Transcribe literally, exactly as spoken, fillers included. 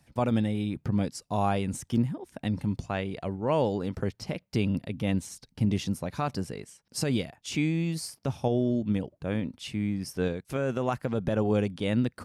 Vitamin E promotes eye and skin health and can play a role in protecting against conditions like heart disease. So yeah, choose the whole milk. Don't choose the, for the lack of a better word again, the